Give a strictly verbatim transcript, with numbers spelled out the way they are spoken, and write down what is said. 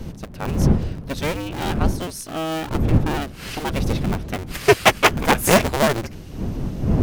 Akzeptanz. Deswegen äh, hast du es äh, auf jeden Fall schon mal richtig gemacht, Tim. Das ist sehr gut.